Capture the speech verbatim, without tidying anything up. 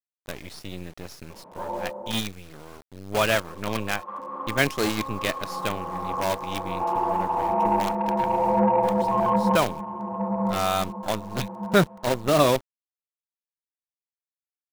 that you see in the distance, or that Eevee, or whatever, knowing that eventually you can get a stone and evolve Eevee into whatever you want, but then stone. Um, although, although